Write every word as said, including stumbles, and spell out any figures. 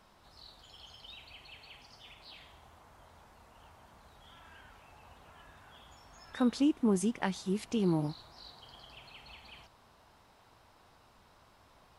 Complete Musikarchiv Demo.